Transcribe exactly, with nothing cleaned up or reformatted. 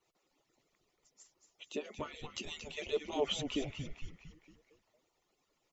Где мои деньги, Лебовский?